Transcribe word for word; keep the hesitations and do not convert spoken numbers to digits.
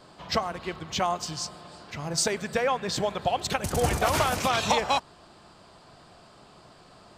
trying to give them chances, trying to save the day on this one. The bomb's kind of caught in no man's land here.